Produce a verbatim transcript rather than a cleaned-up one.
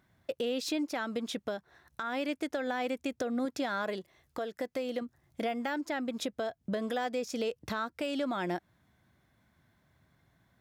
Asian championship ആയിരത്തിതൊള്ളായിരത്തിതൊണ്ണൂറ്റിയാറിൽ കൊൽക്കത്തയിലും രണ്ടാം championship ബംഗ്ലാദേശിലെ ധാക്കയിലുമാണ്.